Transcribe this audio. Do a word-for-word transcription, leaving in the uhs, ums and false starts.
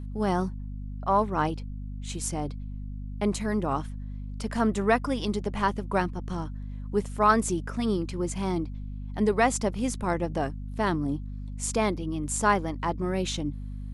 "Well, all right," she said, and turned off, to come directly into the path of Grandpapa, with Phronsie clinging to his hand, and the rest of his part of the family standing in silent admiration.